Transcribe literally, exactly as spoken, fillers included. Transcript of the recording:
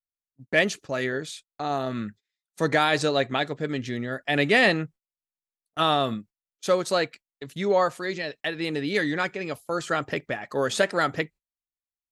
bench players um, for guys that like Michael Pittman Junior And again, um, so it's like if you are a free agent at, at the end of the year, you're not getting a first round pick back or a second round pick